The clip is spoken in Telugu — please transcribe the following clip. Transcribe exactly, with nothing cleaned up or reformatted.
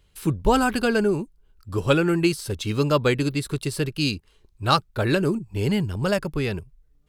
ఫుట్బాల్ ఆటగాళ్లను గుహల నుండి సజీవంగా బయటకు తీసుకొచ్చేసరికి నా కళ్ళను నేనే నమ్మలేకపోయాను.